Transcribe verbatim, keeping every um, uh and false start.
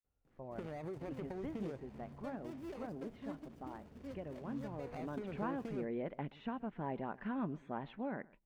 For businesses that grow, grow with Shopify. Get a one dollar per month trial period at shopify dot com slash work.